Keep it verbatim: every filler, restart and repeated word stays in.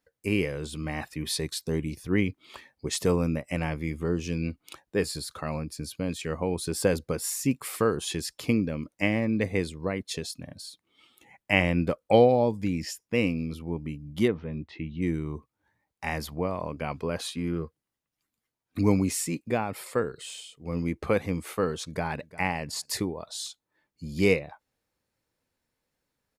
is Matthew six thirty-three. We're still in the N I V version. This is Carlington Spence, your host. It says, but seek first his kingdom and his righteousness, and all these things will be given to you as well. God bless you. When we seek God first, when we put him first, God adds to us. Yeah.